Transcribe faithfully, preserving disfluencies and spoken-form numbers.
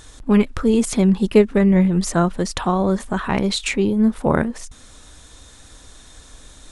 When it pleased him, he could render himself as tall as the highest tree in the forest.